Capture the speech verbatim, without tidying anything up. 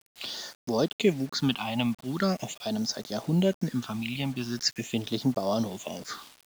Woidke wuchs mit einem Bruder auf einem seit Jahrhunderten im Familienbesitz befindlichen Bauernhof auf.